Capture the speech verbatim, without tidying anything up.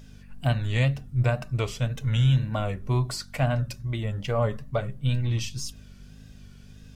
And yet that doesn't mean my books can't be enjoyed by English speakers.